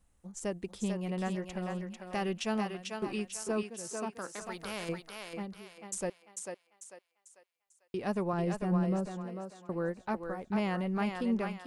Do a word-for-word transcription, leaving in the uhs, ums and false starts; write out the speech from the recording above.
said the king in an undertone, that a gentleman who eats so good a supper every day, and said otherwise than the most forward, upright man in my kingdom.